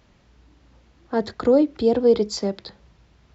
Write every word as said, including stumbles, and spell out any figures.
открой первый рецепт